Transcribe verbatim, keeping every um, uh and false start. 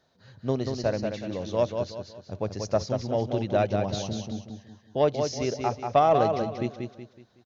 não necessariamente filosóficas, mas pode ser citação de uma autoridade, um assunto, pode ser a fala de um